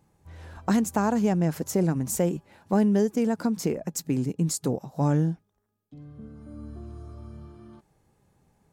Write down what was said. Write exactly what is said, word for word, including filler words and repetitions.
Og han starter her med at fortælle om en sag, hvor en meddeler kom til at spille en stor rolle.